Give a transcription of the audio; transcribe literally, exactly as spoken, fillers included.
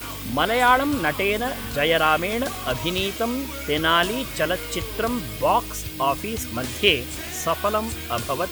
मलयाळं नटेन जयरामेण अभिनीतं तेनाली चलच्चित्रं box office मध्ये सफलम् अभवत्।